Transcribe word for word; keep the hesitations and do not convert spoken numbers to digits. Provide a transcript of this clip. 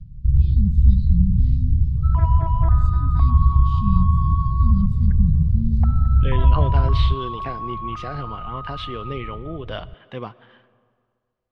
对，然后它是你看你你想想嘛，然后它是有内容物的，对吧？